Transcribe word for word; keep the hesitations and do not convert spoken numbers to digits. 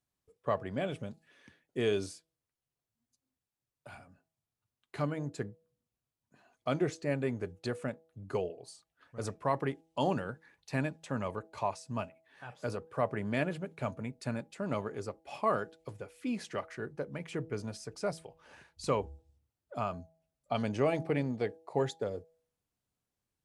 property management is um, coming to understanding the different goals. Right. As a property owner, tenant turnover costs money. Absolutely. As a property management company, tenant turnover is a part of the fee structure that makes your business successful. So um, I'm enjoying putting the course, the